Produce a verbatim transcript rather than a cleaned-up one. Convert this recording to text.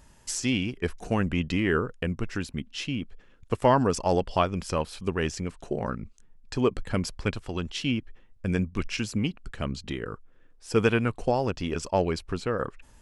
C. If corn be dear and butcher's meat cheap, the farmers all apply themselves to the raising of corn, till it becomes plentiful and cheap, and then butcher's meat becomes dear, so that inequality is always preserved.